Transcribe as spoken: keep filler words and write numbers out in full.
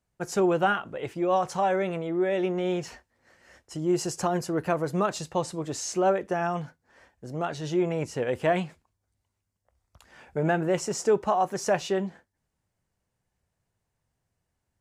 at all with that, but if you are tiring and you really need to use this time to recover as much as possible, just slow it down as much as you need to, okay? Remember, this is still part of the session.